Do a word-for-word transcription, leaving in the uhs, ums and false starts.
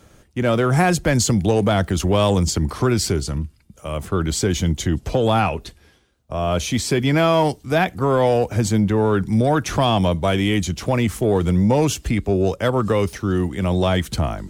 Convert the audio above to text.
you know, there has been some blowback as well and some criticism of her decision to pull out. Uh, she said, you know, that girl has endured more trauma by the age of twenty-four than most people will ever go through in a lifetime.